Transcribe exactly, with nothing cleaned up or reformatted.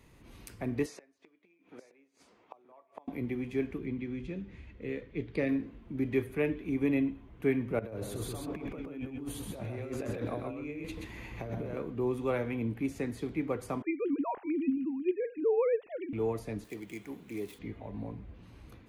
and this sensitivity varies a lot from individual to individual. It can be different even in twin brothers. So some people lose hairs at an early age, have, uh, those who are having increased sensitivity, but some people will not even lose it at lower sensitivity to D H T hormone.